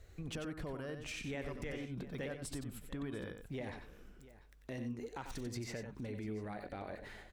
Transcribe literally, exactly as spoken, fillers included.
Jericho and Edge yeah, they did against they, him doing it. Yeah. yeah. And afterwards he said maybe you were right about it.